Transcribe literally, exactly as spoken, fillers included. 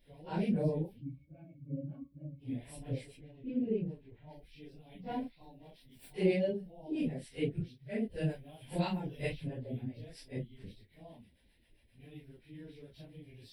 I know he has been healing, but still he has taken better, far better than I expected.